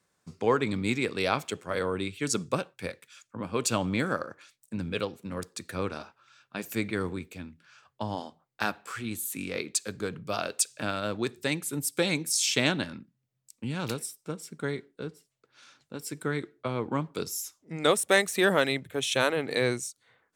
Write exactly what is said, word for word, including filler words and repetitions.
Boarding immediately after Priority, here's a butt pic from a hotel mirror in the middle of North Dakota. I figure we can all appreciate a good butt. Uh, with thanks and spanks, Shannon. Yeah, that's that's a great that's that's a great uh, rumpus. No spanks here, honey, because Shannon is